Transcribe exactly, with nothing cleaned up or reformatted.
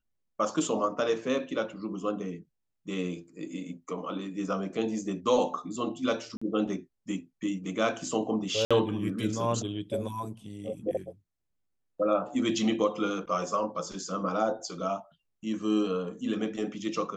parce que son mental est faible, qu'il a toujours besoin des, des, comme les Américains disent, des dogs. Ils ont, il a toujours besoin des, des, des, des gars qui sont comme des chiens. Ouais, des lieutenants, des lieutenants qui... Voilà, il veut Jimmy Butler, par exemple, parce que c'est un malade, ce gars. Il veut, euh, il aimait bien P J Tucker.